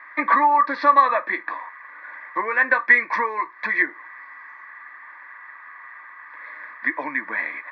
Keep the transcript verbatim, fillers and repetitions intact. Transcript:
cruel to some other people who will end up being cruel to you. The only way